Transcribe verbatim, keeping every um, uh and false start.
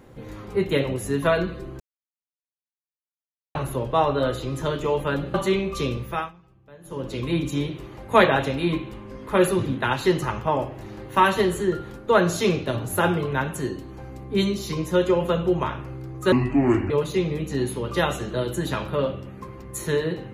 一点五十分。所报的行车纠纷，经警方本所警力及快打警力快速抵达现场后，发现是段姓等三名男子因行车纠纷不满，针对刘姓女子所驾驶的自小客持